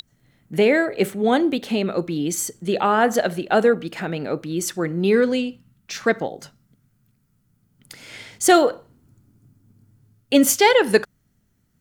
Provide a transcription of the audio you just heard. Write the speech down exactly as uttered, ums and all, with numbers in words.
There, if one became obese, the odds of the other becoming obese were nearly tripled. So instead of the